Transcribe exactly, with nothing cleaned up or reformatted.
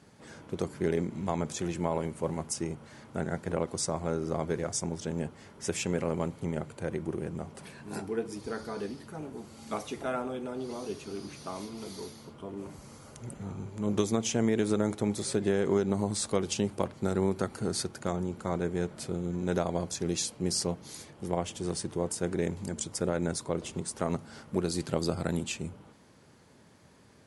V tuto chvíli máme příliš málo informací na nějaké dalekosáhlé závěry a samozřejmě se všemi relevantními aktéry budu jednat. Bude zítra ká devět, nebo vás čeká ráno jednání vlády, čili už tam, nebo potom? No do značné míry vzhledem k tomu, co se děje u jednoho z koaličních partnerů, tak setkání ká devět nedává příliš smysl, zvláště za situace, kdy předseda jedné z koaličních stran bude zítra v zahraničí.